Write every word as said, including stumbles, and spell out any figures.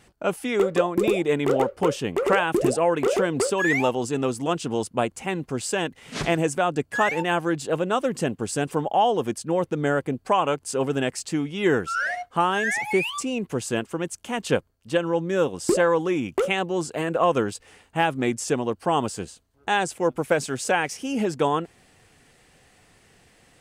A few don't need any more pushing. Kraft has already trimmed sodium levels in those Lunchables by ten percent and has vowed to cut an average of another ten percent from all of its North American products over the next two years. Heinz, fifteen percent from its ketchup. General Mills, Sara Lee, Campbell's, and others have made similar promises. As for Professor Sachs, he has gone